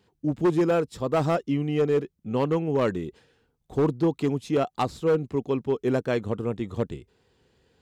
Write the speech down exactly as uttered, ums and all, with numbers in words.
উপজেলার ছদাহা ইউনিয়নের নয় নং ওয়ার্ডে খোর্দ কেঁওচিয়া আশ্রয়ন প্রকল্প এলাকায় ঘটনাটি ঘটে